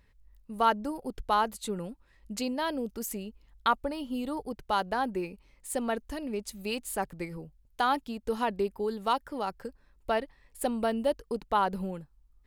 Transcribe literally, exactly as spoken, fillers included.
ਵਾਧੂ ਉਤਪਾਦ ਚੁਣੋ ਜਿਨ੍ਹਾਂ ਨੂੰ ਤੁਸੀਂ ਆਪਣੇ ਹੀਰੋ ਉਤਪਾਦਾਂ ਦੇ ਸਮਰਥਨ ਵਿੱਚ ਵੇਚ ਸਕਦੇ ਹੋ ਤਾਂ ਕਿ ਤੁਹਾਡੇ ਕੋਲ ਵੱਖ ਵੱਖ ਪਰ ਸਬੰਧਤ ਉਤਪਾਦ ਹੋਣ।